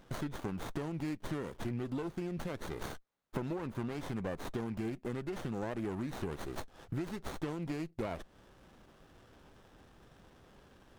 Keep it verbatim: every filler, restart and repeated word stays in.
Message from Stonegate Church in Midlothian, Texas. For more information about Stonegate and additional audio resources, visit stonegate dot com.